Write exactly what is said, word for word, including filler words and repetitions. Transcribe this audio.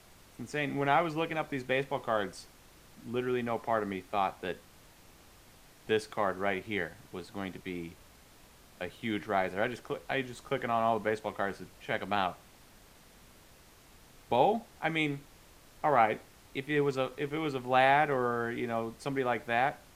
It's insane. When I was looking up these baseball cards, literally no part of me thought that this card right here was going to be a huge riser. I just click, I just clicking on all the baseball cards to check them out. Bo, I mean, all right. If it was a if it was a Vlad or you know somebody like that,